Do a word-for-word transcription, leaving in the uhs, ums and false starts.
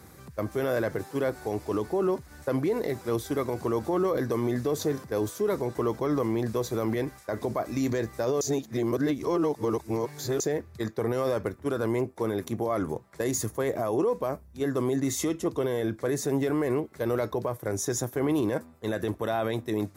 campeona de la Apertura con Colo-Colo, también el Clausura con Colo-Colo, el dos mil doce el Clausura con Colo-Colo, el dos mil doce también la Copa Libertadores, el torneo de Apertura también con el equipo Albo. De ahí se fue a Europa y el dos mil dieciocho con el Paris Saint-Germain ganó la Copa Francesa Femenina en la temporada veinte veintiuno